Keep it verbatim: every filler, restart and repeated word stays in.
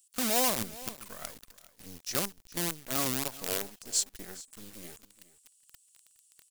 "Come on!" he cried, and jumping down the hole, disappeared from view.